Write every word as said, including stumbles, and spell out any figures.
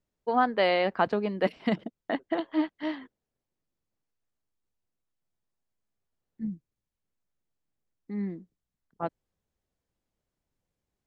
궁금한데, 가족인데. 음, 음, 맞,